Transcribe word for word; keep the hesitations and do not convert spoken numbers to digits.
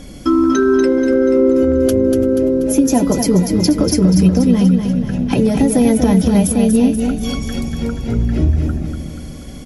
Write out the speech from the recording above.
Xin chào cậu chủ, chúc cậu chủ một ngày tốt lành. Hãy nhớ thắt dây an toàn khi lái xe nhé.